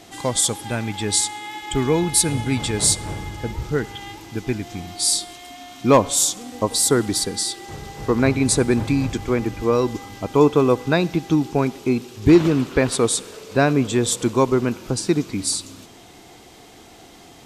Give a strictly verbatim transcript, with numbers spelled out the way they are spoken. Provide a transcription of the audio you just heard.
cause of damages to roads and bridges have hurt the Philippines. Loss of services. From nineteen seventy to twenty twelve, a total of ninety-two point eight billion pesos damages to government facilities